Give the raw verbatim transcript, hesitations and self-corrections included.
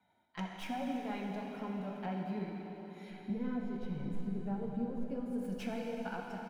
At trading game dot com dot a u, now is your chance to develop your skills as a trader for up to